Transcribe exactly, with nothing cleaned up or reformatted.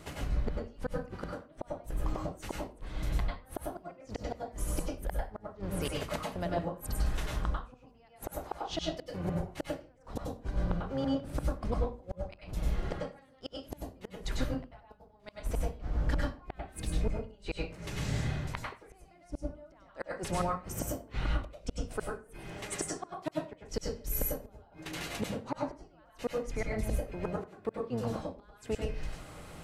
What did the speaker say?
experiences broken